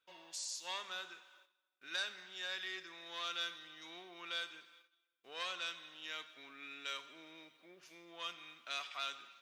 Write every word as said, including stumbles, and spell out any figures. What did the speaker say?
الصمد لم يلد ولم يولد ولم يكن له كفوا أحد.